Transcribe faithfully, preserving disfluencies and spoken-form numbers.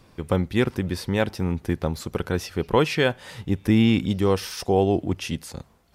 вампир, ты бессмертен, ты там супер красивый и прочее, и ты идешь в школу учиться.